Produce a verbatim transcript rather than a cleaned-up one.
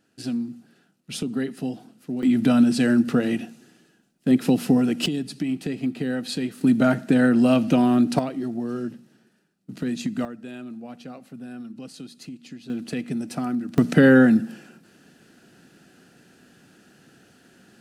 And we're so grateful for what you've done as Aaron prayed. Thankful for the kids being taken care of safely back there, loved on, taught your word. We pray that you guard them and watch out for them and bless those teachers that have taken the time to prepare and